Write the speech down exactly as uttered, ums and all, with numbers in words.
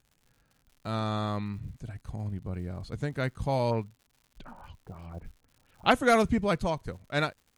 Um, did I call anybody else? I think I called. Oh God, I forgot all the people I talked to, and I